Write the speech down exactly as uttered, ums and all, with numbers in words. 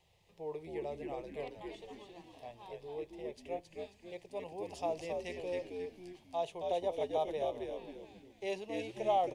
ਪੌੜ ਵੀ ਜਿਹੜਾ ਉਹਦੇ ਨਾਲ ਹਾਂਜੀ, ਦੋ ਇੱਥੇ ਐਕਸਟਰਾ। ਇੱਕ ਤੁਹਾਨੂੰ ਹੋਰ ਦਿਖਾ ਦੇ, ਇੱਥੇ ਇੱਕ ਆਹ ਛੋਟਾ ਜਿਹਾ ਫੱਟਾ ਪਿਆ, ਇਸ ਨੂੰ ਅਸੀਂ ਘਰਾੜ